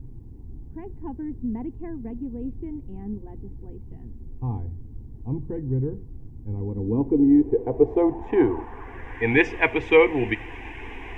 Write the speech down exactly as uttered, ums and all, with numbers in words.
Craig covers Medicare regulation and legislation. Hi, I'm Craig Ritter, and I want to welcome you to episode two. In this episode, we'll be